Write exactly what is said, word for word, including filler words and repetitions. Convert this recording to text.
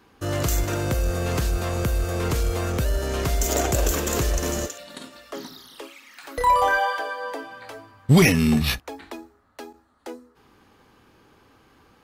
Wins.